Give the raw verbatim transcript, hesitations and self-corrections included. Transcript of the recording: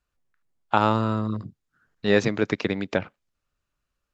Ah, ella siempre te quiere imitar.